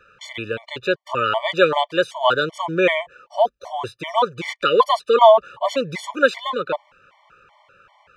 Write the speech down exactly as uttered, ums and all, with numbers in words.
Jangale swadan me hot still this tower still I think this gonna shimaka